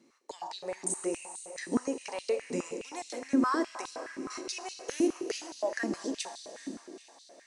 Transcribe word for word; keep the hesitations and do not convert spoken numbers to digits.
Compliments दे, उन्हें credit दे, उन्हें धन्यवाद दे कि वे एक भी मौका नहीं चूके।